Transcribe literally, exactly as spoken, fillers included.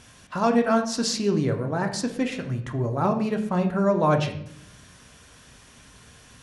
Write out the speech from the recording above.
How did Aunt Cecilia relax sufficiently to allow me to find her a lodging?